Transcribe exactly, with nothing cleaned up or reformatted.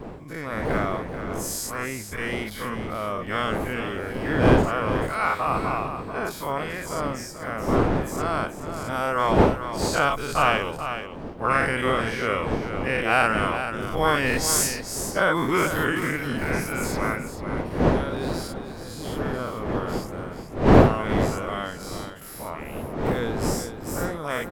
They like how slave stage from uh, Young Video. You're just like, ah, ha, ha. That's funny. It sounds kind of, it's not, not at all. Stop the title. We're not gonna go on the show. Hey, I don't know. The point is, that was very good. This one. This is straight up the worst stuff. Comics aren't funny. Because, like,